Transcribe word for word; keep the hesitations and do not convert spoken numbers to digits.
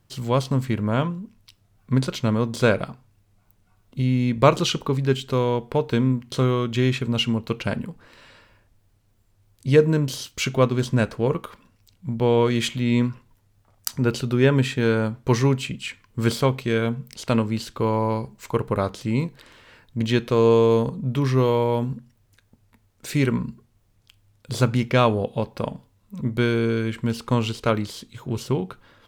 własną firmę, my zaczynamy od zera. I bardzo szybko widać to po tym, co dzieje się w naszym otoczeniu. Jednym z przykładów jest network, bo jeśli decydujemy się porzucić wysokie stanowisko w korporacji, gdzie to dużo firm zabiegało o to, byśmy skorzystali z ich usług,